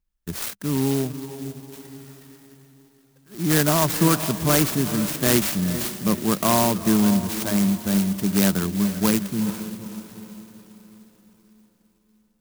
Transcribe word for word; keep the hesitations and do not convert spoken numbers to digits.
to school. You're at all sorts of places and stations, but we're all doing the same thing together. We're waking